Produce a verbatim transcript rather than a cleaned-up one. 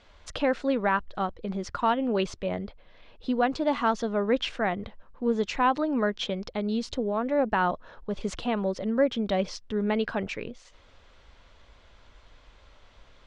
Carefully wrapped up in his cotton waistband, he went to the house of a rich friend who was a traveling merchant and used to wander about with his camels and merchandise through many countries.